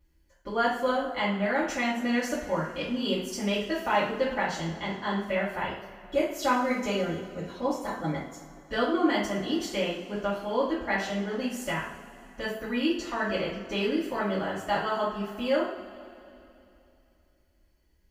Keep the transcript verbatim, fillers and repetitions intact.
blood flow, and neurotransmitter support it needs to make the fight with depression an unfair fight. Get stronger daily with Whole Supplement. Build momentum each day with the Whole Depression Relief Stack, the three targeted daily formulas that will help you feel,